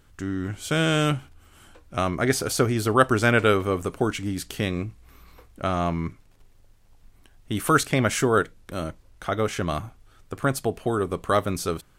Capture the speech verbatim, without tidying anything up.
do, so, um, I guess, so he's a representative of the Portuguese king. Um, he first came ashore at uh, Kagoshima, the principal port of the province of